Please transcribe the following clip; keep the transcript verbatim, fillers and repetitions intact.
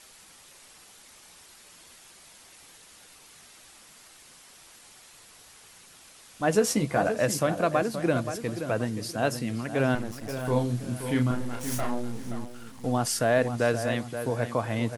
Mas assim, cara, Mas assim, é só cara, em trabalhos é só grandes em trabalhos que eles pedem isso, né? Assim, uma grana, assim, se for um, um filme, uma animação, um, uma série, um desenho que for recorrente,